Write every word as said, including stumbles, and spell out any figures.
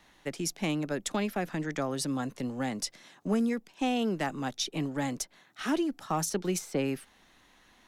that he's paying about twenty-five hundred dollars a month in rent. When you're paying that much in rent, how do you possibly save?